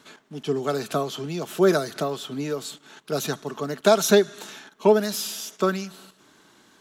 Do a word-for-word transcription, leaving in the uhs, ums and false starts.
muchos lugares de Estados Unidos, fuera de Estados Unidos. Gracias por conectarse. Jóvenes, Tony.